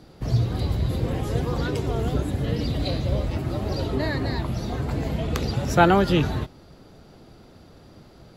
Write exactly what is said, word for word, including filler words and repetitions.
Sana Oji.